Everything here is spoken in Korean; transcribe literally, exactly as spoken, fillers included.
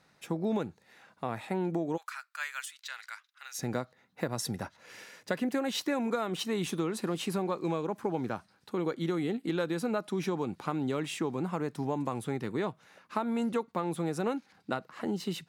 조금은 행복으로 가까이 갈 수 있지 않을까 하는 생각 해봤습니다. 자, 김태훈의 시대음감, 시대 이슈들 새로운 시선과 음악으로 풀어봅니다. 토요일과 일요일, 일라디오에서는 낮 두 시 오 분, 밤 열 시 오 분 하루에 두 번 방송이 되고요. 한민족 방송에서는 낮 한 시 십